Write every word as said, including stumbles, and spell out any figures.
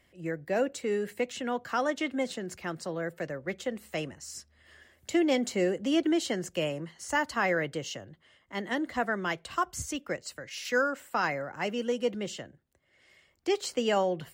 your go-to fictional college admissions counselor for the rich and famous. Tune into The Admissions Game, Satire Edition, and uncover my top secrets for surefire Ivy League admission. Ditch the old